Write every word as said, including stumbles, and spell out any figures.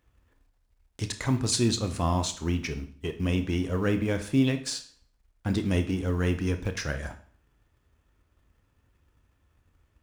It compasses a vast region. It may be Arabia Felix, and it may be Arabia Petraea.